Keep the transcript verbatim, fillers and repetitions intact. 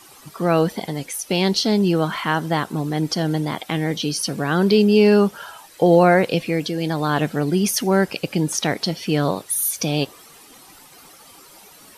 growth and expansion, you will have that momentum and that energy surrounding you. Or if you're doing a lot of release work, it can start to feel stagnant.